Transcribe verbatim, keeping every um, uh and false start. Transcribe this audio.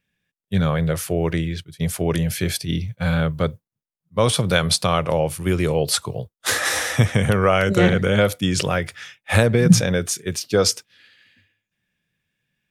you know, in their forties, between forty and fifty. Uh, but most of them start off really old school, right? Yeah. They, they have these like habits, and it's it's just